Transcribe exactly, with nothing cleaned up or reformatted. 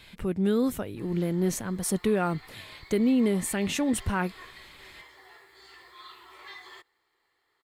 på et møde for E U-landenes ambassadører. Den niende sanktionspakke